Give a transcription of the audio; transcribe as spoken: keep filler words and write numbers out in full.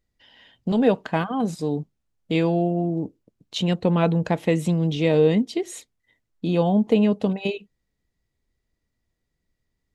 No meu caso, eu tinha tomado um cafezinho um dia antes e ontem eu tomei.